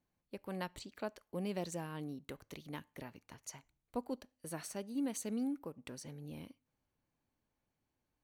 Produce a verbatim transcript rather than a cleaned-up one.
jako například univerzální doktrína gravitace. Pokud zasadíme semínko do země,